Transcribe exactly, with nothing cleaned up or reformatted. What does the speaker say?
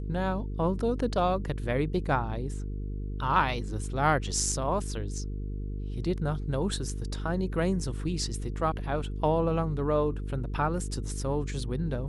Now, although the dog had very big eyes, eyes as large as saucers, he did not notice the tiny grains of wheat as they dropped out all along the road from the palace to the soldier's window.